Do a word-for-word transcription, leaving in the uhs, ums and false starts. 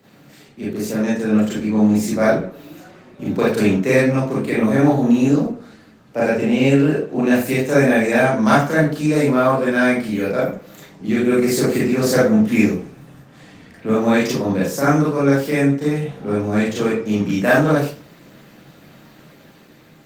y especialmente de nuestro equipo municipal, impuestos internos, porque nos hemos unido para tener una fiesta de Navidad más tranquila y más ordenada en Quillota. Y yo creo que ese objetivo se ha cumplido. Lo hemos hecho conversando con la gente, lo hemos hecho invitando a la gente.